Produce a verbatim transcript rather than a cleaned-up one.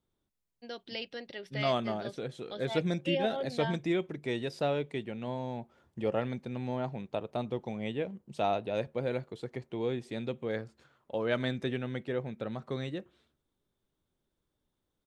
No pleito entre No, ustedes no, dos. eso, eso, O eso es sea, ¿qué mentira, eso es onda? mentira porque ella sabe que yo no, yo realmente no me voy a juntar tanto con ella. O sea, ya después de las cosas que estuvo diciendo, pues obviamente yo no me quiero juntar más con ella.